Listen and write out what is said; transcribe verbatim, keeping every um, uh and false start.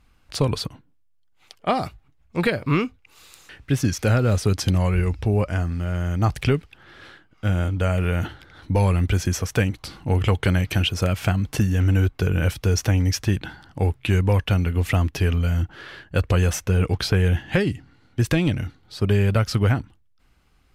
Salo så. Ah, okej. Okay. Mm. Precis, det här är alltså ett scenario på en eh, nattklubb eh, där eh, baren precis har stängt och klockan är kanske så här fem till tio minuter efter stängningstid och eh, bartender går fram till eh, ett par gäster och säger hej, vi stänger nu så det är dags att gå hem.